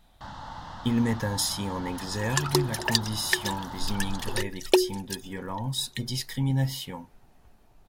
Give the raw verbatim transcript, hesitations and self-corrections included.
Il met ainsi en exergue la condition des immigrés victimes de violences et discriminations.